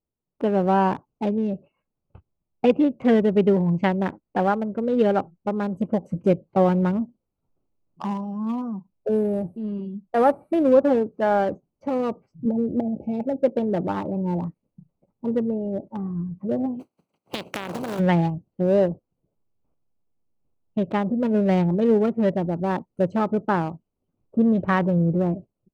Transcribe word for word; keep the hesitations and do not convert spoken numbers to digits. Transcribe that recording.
จะแบบว่าไอ้นี่ไอ้ที่เธอจะไปดูของฉันอะแต่ว่ามันก็ไม่เยอะหรอกประมาณสิบหกสิบเจ็ดตอนมั้งอ๋อเอออืมแต่ว่าไม่รู้ว่าเธอจะชอบบางบางแคสมันจะเป็นแบบว่ายังไงล่ะมันจะมีอ่าเขาเรียกว่าเหตุการณ์ที่มันรุนแรงเออเหตุการณ์ที่มันรุนแรงอะไม่รู้ว่าเธอจะแบบว่าจะชอบหรือเปล่าที่มีพาร์ทอย่างนี้ด้วย